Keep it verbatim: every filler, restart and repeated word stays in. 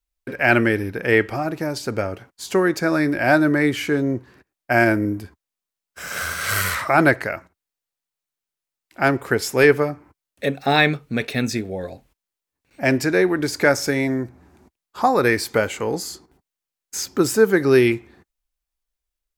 Animated, a podcast about storytelling, animation, and Hanukkah. I'm Chris Leva. And I'm Mackenzie Worrell. And today we're discussing holiday specials, specifically